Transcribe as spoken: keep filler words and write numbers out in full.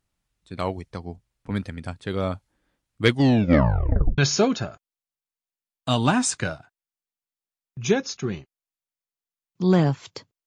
이제 나오고 있다고 보면 됩니다. 제가 외국 Minnesota, Alaska, Jetstream, Lyft.